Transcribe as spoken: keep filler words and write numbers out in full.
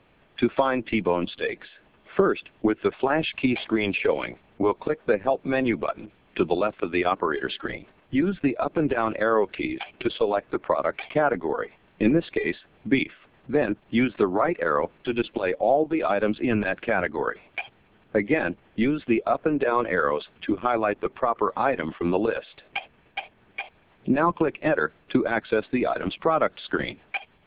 To find T-bone steaks. First, with the flash key screen showing, we'll click the Help menu button to the left of the operator screen. Use the up and down arrow keys to select the product category, in this case, beef. Then, use the right arrow to display all the items in that category. Again, use the up and down arrows to highlight the proper item from the list. Now click Enter to access the item's product screen.